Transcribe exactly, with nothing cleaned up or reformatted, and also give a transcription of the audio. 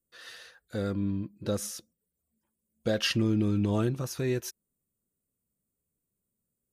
ähm, das Badge null null neun, was wir jetzt